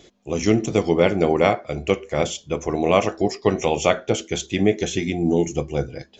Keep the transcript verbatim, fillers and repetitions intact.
La Junta de Govern haurà, en tot cas, de formular recurs contra els actes que estime que siguin nuls de ple dret.